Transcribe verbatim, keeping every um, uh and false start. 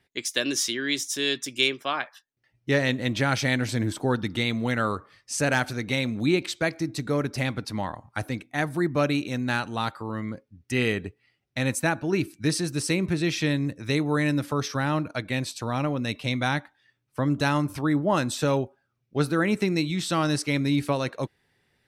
extend the series to, to game five. Yeah, and, and Josh Anderson, who scored the game winner, said after the game, we expected to go to Tampa tomorrow. I think everybody in that locker room did. And it's that belief. This is the same position they were in in the first round against Toronto when they came back from down three one. So was there anything that you saw in this game that you felt like, okay,